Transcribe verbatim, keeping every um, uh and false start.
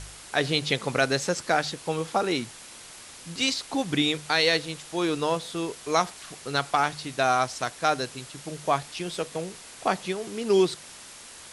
a gente tinha comprado essas caixas, como eu falei. Descobrimos, aí a gente foi o nosso, lá na parte da sacada tem tipo um quartinho, só que é um quartinho minúsculo.